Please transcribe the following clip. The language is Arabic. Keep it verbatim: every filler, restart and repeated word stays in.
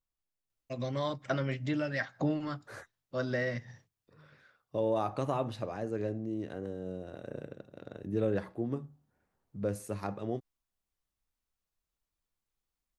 حضانات، انا مش ديلر يا حكومة ولا ايه؟ هو على القطعة مش هبقى عايز اغني انا ديلر يا حكومة، بس هبقى